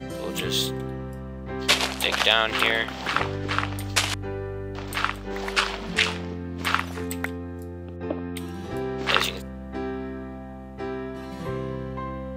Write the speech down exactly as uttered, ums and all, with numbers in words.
We'll just dig down here.